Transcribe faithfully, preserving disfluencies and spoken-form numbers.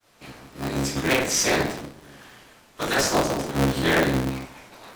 and it's a great scent, but that's not what we're hearing.